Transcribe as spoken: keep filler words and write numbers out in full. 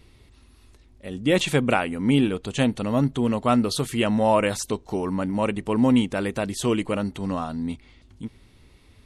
È il dieci febbraio milleottocentonovantuno quando Sofia muore a Stoccolma, muore di polmonite all'età di soli quarantuno anni.